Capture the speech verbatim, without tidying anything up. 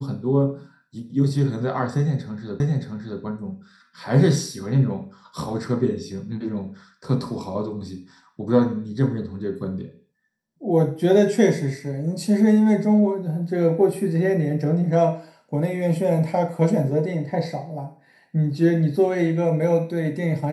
很多，尤其可能在二三线城市的三线城市的观众，还是喜欢那种豪车变形，那种特土豪的东西。我不知道你认不认同这个观点？我觉得确实是，其实因为中国这个过去这些年整体上国内院线它可选择电影太少了，你觉得你作为一个没有对电影行